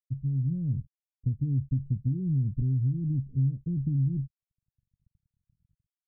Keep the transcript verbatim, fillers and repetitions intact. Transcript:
Ага, такое впечатление производит на эту будто